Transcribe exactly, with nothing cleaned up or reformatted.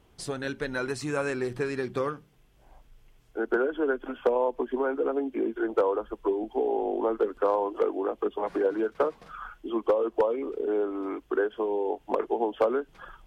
¿Son el penal de Ciudad del Este, director? En el penal de Ciudad del Este, el sábado aproximadamente a las veintidós y treinta horas se produjo un altercado entre algunas personas pedían libertad, resultado del cual el preso Marcos González